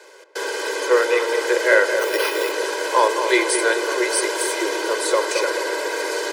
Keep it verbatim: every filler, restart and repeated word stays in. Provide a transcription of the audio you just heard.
Turning the air conditioning on leads to increasing fuel consumption.